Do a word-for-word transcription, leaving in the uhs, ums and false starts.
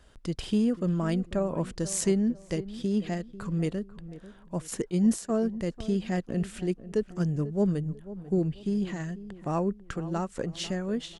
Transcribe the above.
Did he remind her of the sin that he had committed, of the insult that he had inflicted on the woman whom he had vowed to love and cherish?